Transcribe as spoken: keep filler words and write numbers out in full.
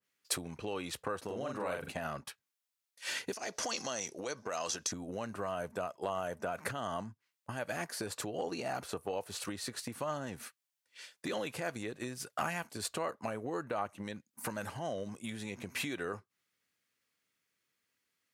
to employees' personal OneDrive account. If I point my web browser to OneDrive dot live dot com, I have access to all the apps of Office three sixty-five. The only caveat is I have to start my Word document from at home using a computer